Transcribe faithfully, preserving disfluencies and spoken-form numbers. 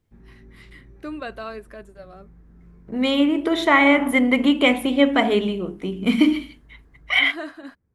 तुम बताओ इसका जवाब। मेरी तो शायद जिंदगी कैसी है पहेली होती।